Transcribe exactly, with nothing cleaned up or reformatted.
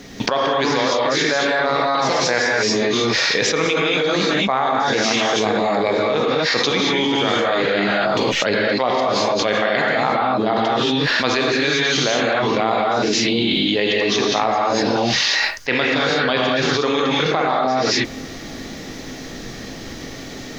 No próprio resort que leva para a festa. Se eu não me engano, eu nem pago pela banda, está tudo incluso já. Aí, claro, você vai pagar entrada, tudo, mas eles mesmos levam para lugares assim, e aí é digitado. Então, tem uma estrutura muito preparada. Assim.